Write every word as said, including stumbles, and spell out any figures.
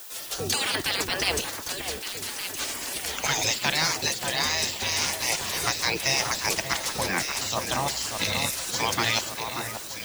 durante la pandemia. Bueno, la historia, la historia es, es, es bastante, bastante particular. Nosotros eh, somos varios